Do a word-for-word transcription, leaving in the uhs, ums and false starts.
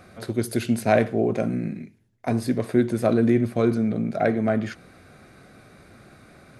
touristischen Zeit, wo dann alles überfüllt ist, alle Läden voll sind und allgemein die